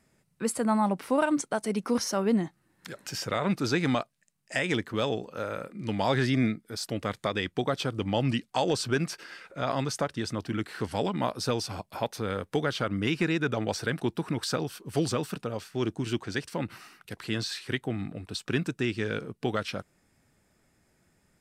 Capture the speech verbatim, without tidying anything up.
Wist hij dan al op voorhand dat hij die koers zou winnen? Ja, het is raar om te zeggen, maar eigenlijk wel. Uh, normaal gezien stond daar Tadej Pogačar, de man die alles wint uh, aan de start. Die is natuurlijk gevallen, maar zelfs had uh, Pogačar meegereden, dan was Remco toch nog zelf, vol zelfvertrouwen voor de koers ook gezegd van ik heb geen schrik om, om te sprinten tegen Pogačar.